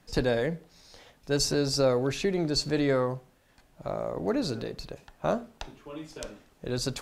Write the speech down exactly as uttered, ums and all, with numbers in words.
today. This is, uh, we're shooting this video, uh, what is the date today? Huh? The twenty-seventh. It is the